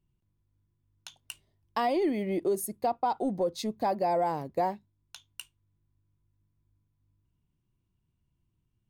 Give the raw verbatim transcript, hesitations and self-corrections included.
Anyị riri osikapa ụbọchị ụka gara aga.